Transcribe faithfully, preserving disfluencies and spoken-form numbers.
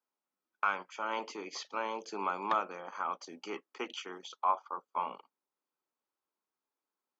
I'm trying to explain to my mother how to get pictures off her phone.